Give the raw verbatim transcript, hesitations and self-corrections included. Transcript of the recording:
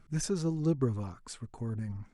This is a LibriVox recording.